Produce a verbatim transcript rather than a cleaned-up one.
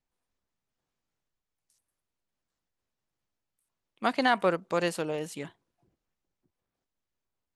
Más que nada por, por eso lo decía.